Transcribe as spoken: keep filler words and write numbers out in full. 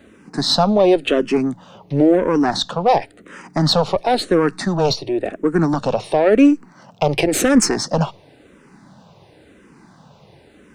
to some way of judging more or less correct. And so for us, there are two ways to do that. We're going to look at authority and consensus, and